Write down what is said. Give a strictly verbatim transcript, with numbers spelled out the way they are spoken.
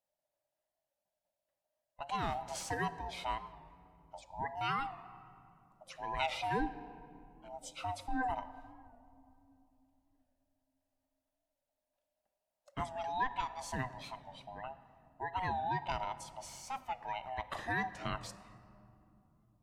Okay, discipleship. It's ordinary, it's relational, and it's transformative. As we look at discipleship this morning, we're going to look at it specifically in the context